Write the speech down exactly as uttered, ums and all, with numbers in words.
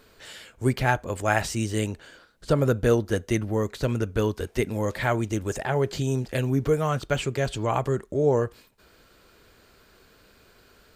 recap of last season, some of the builds that did work, some of the builds that didn't work, how we did with our teams, and we bring on special guest Robert Orr